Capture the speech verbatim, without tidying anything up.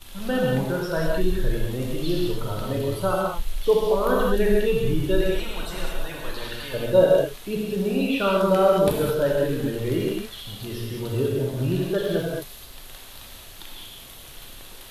मैं मोटरसाइकिल खरीदने के लिए दुकान में घुसा तो पाँच मिनट के भीतर ही मुझे अपने बजट के अंदर इतनी शानदार मोटरसाइकिल मिल गई जिसकी मुझे उम्मीद तक न थी।